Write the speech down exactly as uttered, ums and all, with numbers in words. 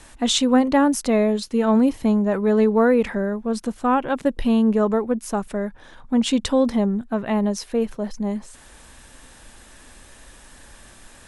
As she went downstairs, the only thing that really worried her was the thought of the pain Gilbert would suffer when she told him of Anna's faithlessness.